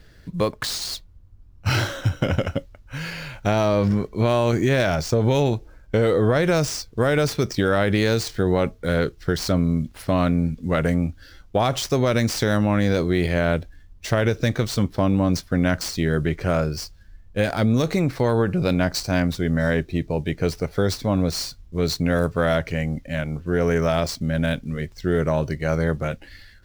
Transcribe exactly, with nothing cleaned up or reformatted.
books. um, well, yeah. So we'll uh, write us write us with your ideas for what uh, for some fun wedding. Watch the wedding ceremony that we had. Try to think of some fun ones for next year, because I'm looking forward to the next times we marry people, because the first one was was nerve-wracking and really last minute, and we threw it all together. But